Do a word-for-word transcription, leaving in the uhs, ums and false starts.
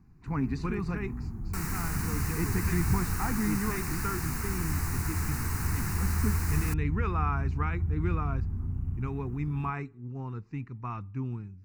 twenty just but feels it like takes sometimes it takes to be pushed. I agree. It takes certain things to get people, and then they realize, right? They realize, you know what? We might want to think about doing